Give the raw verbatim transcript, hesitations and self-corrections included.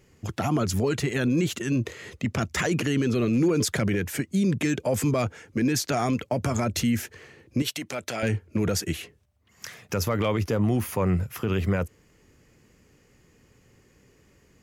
Auch damals wollte er nicht in die Parteigremien, sondern nur ins Kabinett. Für ihn gilt offenbar Ministeramt operativ, nicht die Partei, nur das Ich. Das war, glaube ich, der Move von Friedrich Merz.